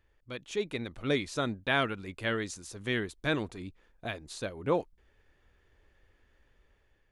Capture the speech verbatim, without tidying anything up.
But cheeking the police undoubtedly carries the severest penalty, and so it ought.